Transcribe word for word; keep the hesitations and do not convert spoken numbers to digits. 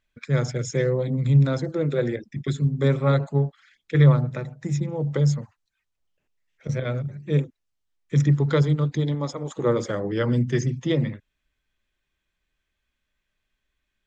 Se hace aseo en un gimnasio, pero en realidad el tipo es un berraco que levanta hartísimo peso. O sea, el, el tipo casi no tiene masa muscular, o sea, obviamente sí tiene.